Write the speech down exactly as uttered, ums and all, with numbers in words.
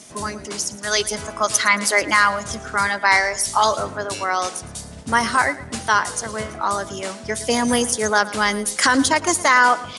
going through some really difficult times right now with the coronavirus all over the world. My heart and thoughts are with all of you, your families, your loved ones. Come check us out